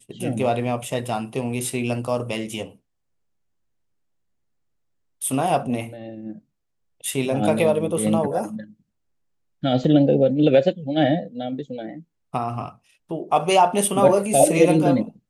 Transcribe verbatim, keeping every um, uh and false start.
जिनके बारे में आप शायद जानते होंगे, श्रीलंका और बेल्जियम। सुना है आपने? मैं हाँ श्रीलंका के नहीं, बारे में तो मुझे सुना इनके होगा। बारे में नहीं। हाँ, श्रीलंका के बारे में मतलब वैसे तो सुना है, नाम भी सुना है। हाँ हाँ। तो अब ये आपने सुना होगा बट कि पावर श्रीलंका, प्लेइंग का नहीं